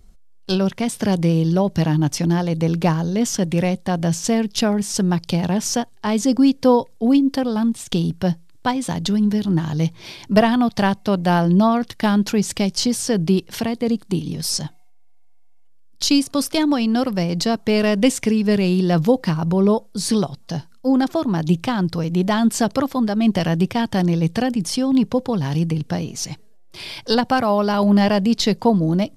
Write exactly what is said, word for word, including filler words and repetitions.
L'orchestra dell'Opera Nazionale del Galles, diretta da Sir Charles Mackerras, ha eseguito Winter Landscape, Paesaggio invernale, brano tratto dal North Country Sketches di Frederick Delius. Ci spostiamo in Norvegia per descrivere il vocabolo slått, una forma di canto e di danza profondamente radicata nelle tradizioni popolari del paese. La parola ha una radice comune